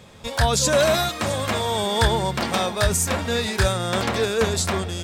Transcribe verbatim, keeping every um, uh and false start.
Aşık olup hevesin eyrem geçtuni